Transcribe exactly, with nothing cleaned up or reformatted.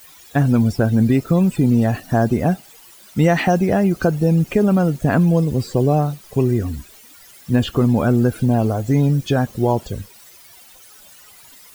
أهلا وسهلا بكم في مياه هادئة. مياه هادئة يقدم كلمة للتأمل والصلاة كل يوم. نشكر مؤلفنا العظيم جاك والتر.